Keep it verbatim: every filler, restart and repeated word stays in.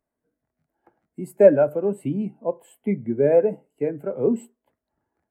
I stedet for å si at styggværet kommer fra øst,